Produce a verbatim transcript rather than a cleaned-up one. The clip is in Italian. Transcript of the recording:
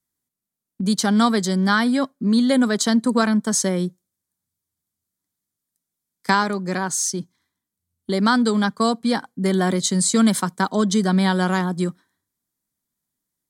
diciannove gennaio millenovecentoquarantasei. Caro Grassi, le mando una copia della recensione fatta oggi da me alla radio.